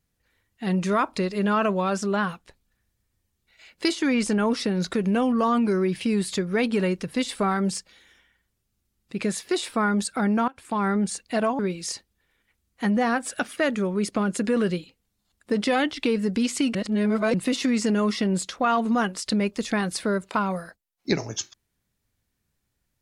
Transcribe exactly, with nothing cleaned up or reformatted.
and dropped it in Ottawa's lap. Fisheries and Oceans could no longer refuse to regulate the fish farms because fish farms are not farms at all, and that's a federal responsibility. The judge gave the B C and Fisheries and Oceans twelve months to make the transfer of power. You know, it's